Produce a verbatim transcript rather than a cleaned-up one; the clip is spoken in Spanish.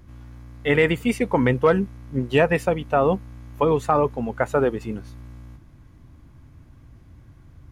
El edificio conventual, ya deshabitado, fue usado como casa de vecinos.